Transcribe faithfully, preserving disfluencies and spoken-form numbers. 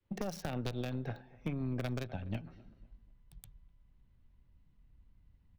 a Sunderland, in Gran Bretagna.